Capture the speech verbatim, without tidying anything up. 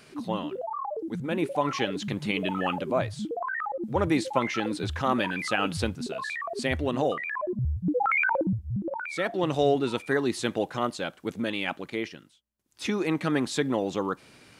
clone, with many functions contained in one device. One of these functions is common in sound synthesis: sample and hold. Sample and hold is a fairly simple concept with many applications. Two incoming signals are